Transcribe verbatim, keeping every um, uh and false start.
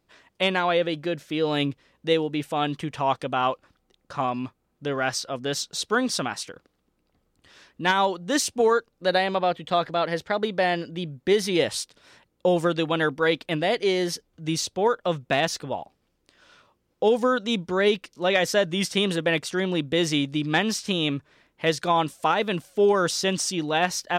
And now I have a good feeling they will be fun to talk about come the rest of this spring semester. Now, this sport that I am about to talk about has probably been the busiest over the winter break, and that is the sport of basketball. Over the break, like I said, these teams have been extremely busy. The men's team has gone five and four since the last